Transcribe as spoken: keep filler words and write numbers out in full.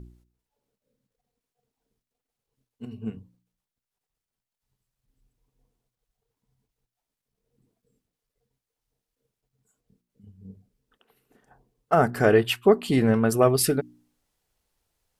Mhm. Ah, cara, é tipo aqui, né? Mas lá você ganha.